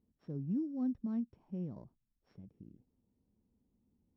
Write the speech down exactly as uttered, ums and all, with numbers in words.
"So you want my tail," said he.